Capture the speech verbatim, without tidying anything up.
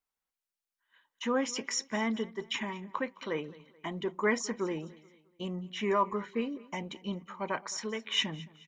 Joyce expanded the chain quickly and aggressively in geography and in product selection.